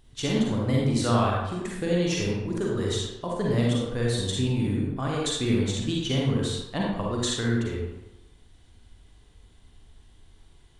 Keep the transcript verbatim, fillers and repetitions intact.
Gentleman then desired he would furnish him with a list of the names of persons he knew I experienced to be generous and public-spirited.